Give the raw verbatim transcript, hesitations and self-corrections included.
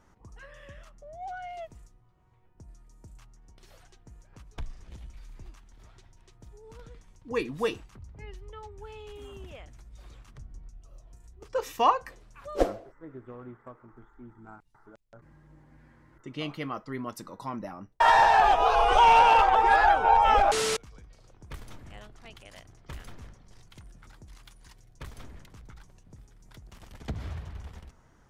What? What? Wait, wait. There's no way. What the fuck? This nigga's already fucking prestige max. The game came out three months ago. Calm down. I don't quite get it.